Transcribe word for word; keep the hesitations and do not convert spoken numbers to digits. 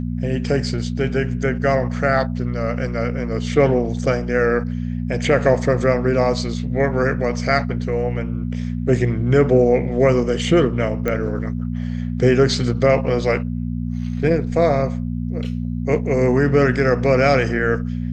and he takes his. They, they've they've got him trapped in the in the in the shuttle thing there, and Chekov turns around and realizes what what's happened to him, and we can nibble whether they should have known better or not. But he looks at the belt and is like, ten five. Uh oh, we better get our butt out of here.